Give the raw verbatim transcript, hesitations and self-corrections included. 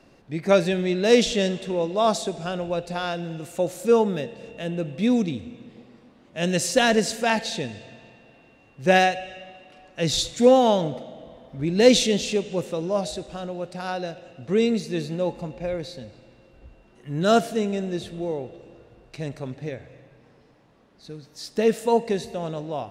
Because in relation to Allah subhanahu wa ta'ala and the fulfillment and the beauty and the satisfaction that a strong relationship with Allah subhanahu wa ta'ala brings, there's no comparison. Nothing in this world can compare. So stay focused on Allah.